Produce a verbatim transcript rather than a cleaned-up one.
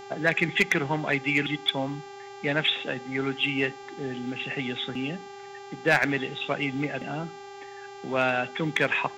لكن فكرهم ايديولوجيتهم هي نفس ايديولوجية المسيحية الصهيونية الداعمة لإسرائيل مئة بالمئة وتنكر حق